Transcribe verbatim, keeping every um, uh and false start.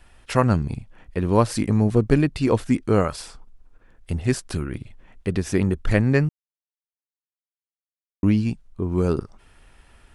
Astronomy, it was the immovability of the Earth. In history, it is the independence of free will.